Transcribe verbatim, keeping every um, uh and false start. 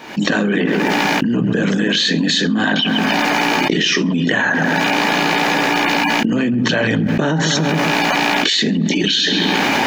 Cabe no perderse en ese mar e su mirada, no entrar en paz y sentirse